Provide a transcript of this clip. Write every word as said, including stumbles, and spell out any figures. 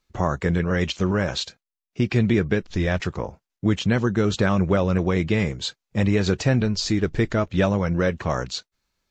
park and enrage the rest. He can be a bit theatrical, which never goes down well in away games, and he has a tendency to pick up yellow and red cards.